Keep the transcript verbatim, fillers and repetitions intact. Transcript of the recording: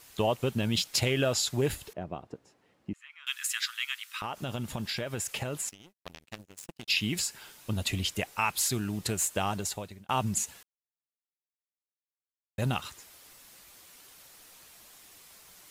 Dort wird nämlich Taylor Swift erwartet. Die Sängerin ist ja schon länger die Partnerin von Travis Kelce von den Kansas City Chiefs und natürlich der absolute Star des heutigen Abends. Der Nacht.